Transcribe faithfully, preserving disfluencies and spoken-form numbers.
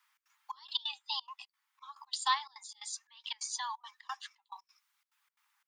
Why do you think awkward silences make him so uncomfortable?